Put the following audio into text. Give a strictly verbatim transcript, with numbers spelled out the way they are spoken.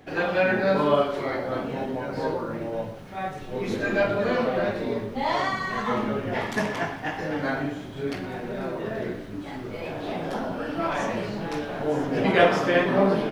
Is that better, Dustin? Well, that's like I told my brother-in-law. You stood up a little bit. You got to stand closer.